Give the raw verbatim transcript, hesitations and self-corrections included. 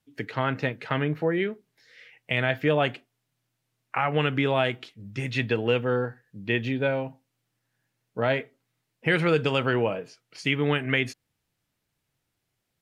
the content coming for you. And I feel like I want to be like, did you deliver? Did you though? Right? Here's where the delivery was. Steven went and made